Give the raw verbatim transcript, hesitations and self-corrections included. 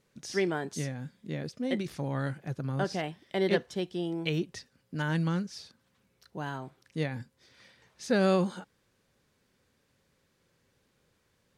Three months. Yeah. Yeah. It's maybe it, four at the most. Okay. Ended it, up taking... Eight, nine months. Wow. Yeah. So...